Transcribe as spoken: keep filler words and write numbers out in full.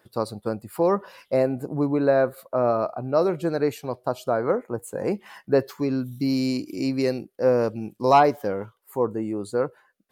twenty twenty-four, and we will have uh, another generation of touch diver, let's say, that will be even um, lighter for the user,